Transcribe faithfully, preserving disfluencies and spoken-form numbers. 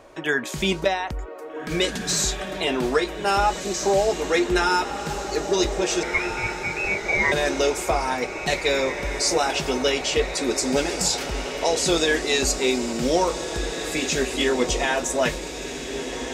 Standard feedback, mix, and rate knob control. The rate knob, it really pushes an lo-fi echo slash delay chip to its limits. Also, there is a warp feature here which adds like